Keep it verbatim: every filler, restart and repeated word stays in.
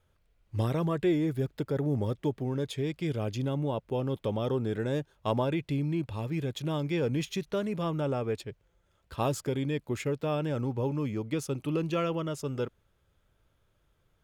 મારા માટે એ વ્યક્ત કરવું મહત્વપૂર્ણ છે કે રાજીનામું આપવાનો તમારો નિર્ણય અમારી ટીમની ભાવિ રચના અંગે અનિશ્ચિતતાની ભાવના લાવે છે, ખાસ કરીને કુશળતા અને અનુભવનું યોગ્ય સંતુલન જાળવવાના સંદર્ભ